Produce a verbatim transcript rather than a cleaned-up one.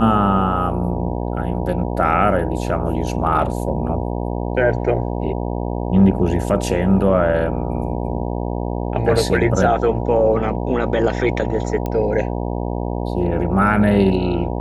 a, a inventare, diciamo, gli smartphone, no? Certo. E quindi così facendo è, ha monopolizzato sempre... un po' una, una bella fetta del settore. Sì, rimane il